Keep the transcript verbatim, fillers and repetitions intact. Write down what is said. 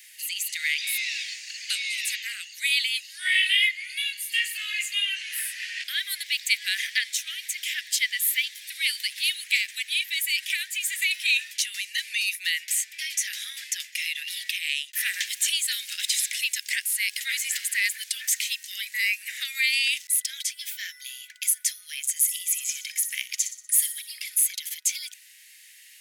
Easter eggs. But what about really, really monster-sized ones? I'm on the Big Dipper and trying to capture the same thrill that you will get when you visit County Suzuki. Join the movement. Go to heart dot co dot U K. Fab, tea's on, but I've just cleaned up cat sick. Rosie's upstairs and the dogs keep whining. Hurry! Starting a family isn't always as easy as you'd expect. So when you consider fertility...